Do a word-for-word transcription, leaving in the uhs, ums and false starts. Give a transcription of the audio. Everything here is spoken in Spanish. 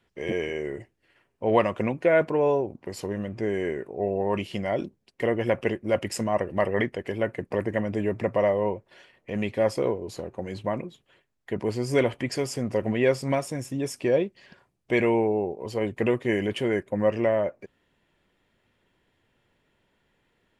eh, o bueno, que nunca he probado, pues obviamente, o original, creo que es la, per- la pizza mar- margarita, que es la que prácticamente yo he preparado en mi casa, o sea, con mis manos, que pues es de las pizzas, entre comillas, más sencillas que hay, pero, o sea, creo que el hecho de comerla